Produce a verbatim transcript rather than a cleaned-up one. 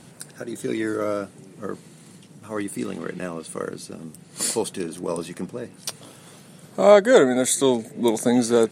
How do you feel you're, uh, or how are you feeling right now as far as um, close to as well as you can play? Uh, good. I mean, there's still little things that